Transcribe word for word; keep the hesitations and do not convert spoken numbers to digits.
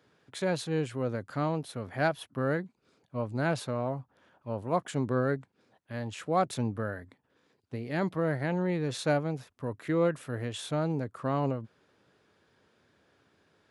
Successors were the Counts of Habsburg, of Nassau, of Luxembourg, and Schwarzenberg. The Emperor Henry the Seventh procured for his son the crown of